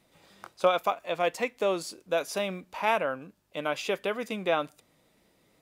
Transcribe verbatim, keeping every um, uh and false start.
So if I, if I take those that same pattern and I shift everything down